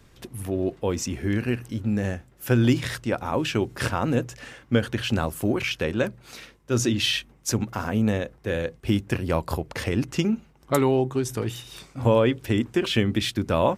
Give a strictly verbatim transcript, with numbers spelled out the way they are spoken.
wo unsere HörerInnen vielleicht ja auch schon kennen, möchte ich schnell vorstellen. Das ist zum einen der Peter Jakob Kelting. Hallo, grüßt euch. Hoi Peter, schön bist du da.